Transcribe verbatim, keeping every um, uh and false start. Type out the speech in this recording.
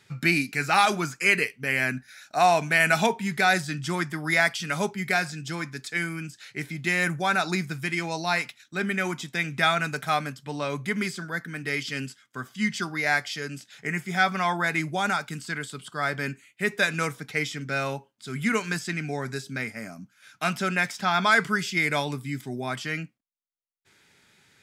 beat because I was in it, man. Oh man, I hope you guys enjoyed the reaction. I hope you guys enjoyed the tunes. If you did, why not leave the video a like? Let me know what you think down in the comments below. Give me some recommendations for future reactions, and if you haven't already, why not consider subscribing? Hit that notification bell so you don't miss any more of this mayhem. Until next time, I appreciate all of you for watching.